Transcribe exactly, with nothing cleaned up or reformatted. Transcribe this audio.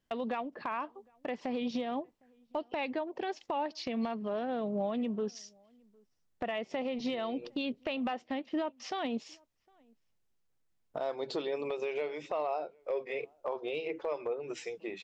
alugar um carro para essa região ou pega um transporte, uma van, um ônibus para essa região que tem bastantes opções. Ah, é muito lindo, mas eu já vi falar alguém, alguém reclamando, assim, que